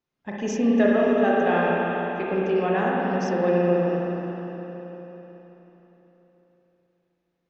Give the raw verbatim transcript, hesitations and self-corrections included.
Aquí s'interromp la trama, que continuarà en el següent volum.